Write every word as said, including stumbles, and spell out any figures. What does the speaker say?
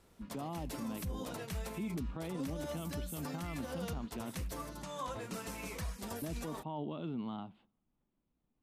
God to make a way. He's been praying and wanting to come for some time, and sometimes God's... That's where Paul was in life.